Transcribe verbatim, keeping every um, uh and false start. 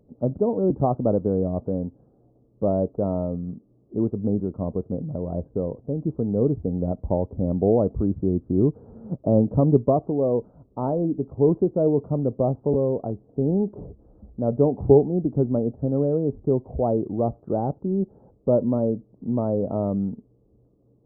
I don't really talk about it very often, but um, it was a major accomplishment in my life. So thank you for noticing that, Paul Campbell. I appreciate you. And come to Buffalo. I the closest I will come to Buffalo, I think, now don't quote me because my itinerary is still quite rough drafty, but my my um